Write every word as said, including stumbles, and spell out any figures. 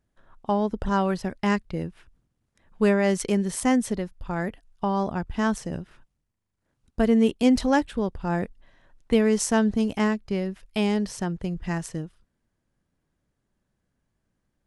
all the powers are active, whereas in the sensitive part, all are passive. But in the intellectual part, there is something active and something passive.